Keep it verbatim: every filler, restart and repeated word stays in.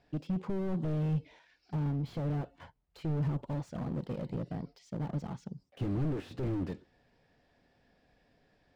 pool, they um, showed up to help also on the day of the event. So that was awesome. Can you understand that